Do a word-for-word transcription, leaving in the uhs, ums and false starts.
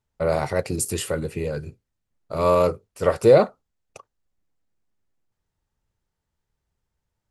على حاجات الاستشفاء اللي فيها دي. اه رحتيها؟